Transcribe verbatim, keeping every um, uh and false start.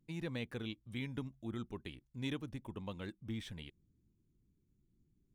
ആയിരം ഏക്കറിൽ വീണ്ടും ഉരുൾപൊട്ടി നിരവധി കുടുംബങ്ങൾ ഭീഷണിയിൽ